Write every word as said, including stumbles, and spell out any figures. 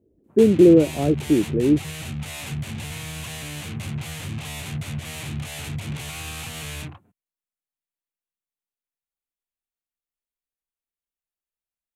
Bin blue at I two, please.